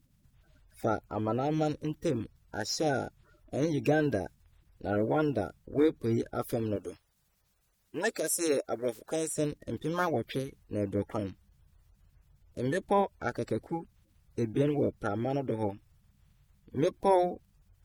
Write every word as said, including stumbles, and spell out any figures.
fa amanaman ntam ahyɛ a ɛne Uganda na Rwanda wɔapue afam no do. Na kɛse aborɔfo kansen mpem awɔtwe na ɛdɔkwan. Mmepɔ akakaku ebien wɔ prama no do hɔ. Mmepɔ